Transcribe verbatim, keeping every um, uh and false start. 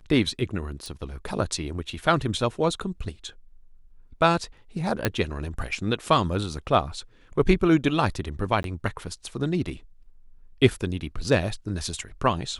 Dave's ignorance of the locality in which he found himself was complete. But he had a general impression that farmers as a class were people who delighted in providing breakfasts for the needy. If the needy possessed the necessary price,